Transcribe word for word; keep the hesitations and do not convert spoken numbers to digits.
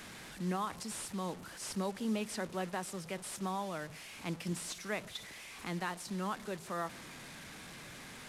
not to smoke. Smoking makes our blood vessels get smaller and constrict, and that's not good for our